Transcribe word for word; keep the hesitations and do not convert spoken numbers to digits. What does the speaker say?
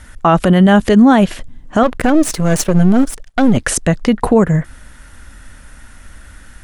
Often enough in life, help comes to us from the most unexpected quarter.